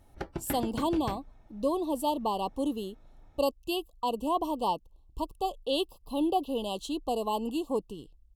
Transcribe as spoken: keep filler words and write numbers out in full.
संघांना दोन हजार बारा पूर्वी प्रत्येक अर्ध्या भागात फक्त एक खंड घेण्याची परवानगी होती.